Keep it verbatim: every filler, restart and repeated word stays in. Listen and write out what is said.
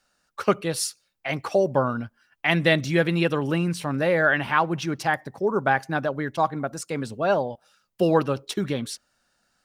Cookus, and Colburn. And then do you have any other leans from there? And how would you attack the quarterbacks now that we are talking about this game as well for the two games?